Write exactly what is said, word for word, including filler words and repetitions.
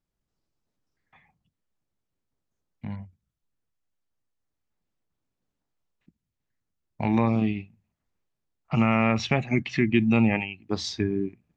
مم. والله أنا سمعت حاجات كتير جدا يعني، بس